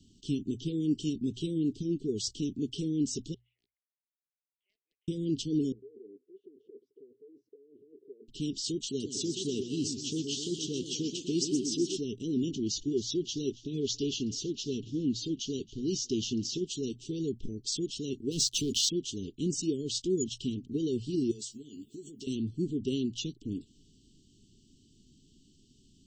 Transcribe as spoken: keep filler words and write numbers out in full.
Camp McCarran, Camp McCarran Concourse, Camp McCarran Supply, McCarran Terminal, Camp Searchlight, Searchlight East, Church, Searchlight Church Basement, Searchlight Elementary School, Searchlight Fire Station, Searchlight Home, Searchlight Police Station, Searchlight Trailer Park, Searchlight West Church, Searchlight N C R Storage Camp, Willow Helios one, Hoover Dam, Hoover Dam Checkpoint.